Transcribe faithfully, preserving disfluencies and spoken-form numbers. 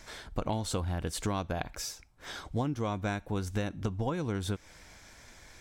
but also had its drawbacks. One drawback was that the boilers of